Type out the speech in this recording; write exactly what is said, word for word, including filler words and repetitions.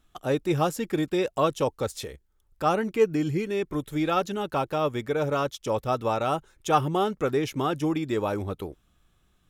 ઐતિહાસિક રીતે અચોક્કસ છે, કારણ કે દિલ્હીને પૃથ્વીરાજના કાકા વિગ્રહરાજ ચોથા દ્વારા ચાહમાન પ્રદેશમાં જોડી દેવાયું હતું.